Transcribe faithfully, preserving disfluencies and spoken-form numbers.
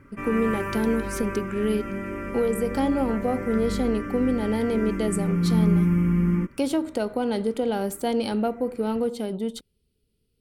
kumi na tano sentigredi. Uwezekano wa mvua kunyesha ni kumi na nane mida za mchana. Kesho kutakuwa na joto la wastani ambapo kiwango cha juu